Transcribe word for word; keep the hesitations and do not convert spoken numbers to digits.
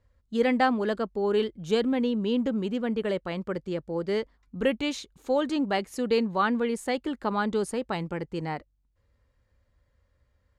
இரண்டாம் உலகப் போரில் ஜெர்மனி மீண்டும் மிதிவண்டிகளைப் பயன்படுத்தியபோது, பிரிட்டிஷ் ஃபோல்டிங் பைக்ஸுடேன் வான்வழி சைக்கிள் கமாண்டோஸைப் பயன்படுத்தினர்.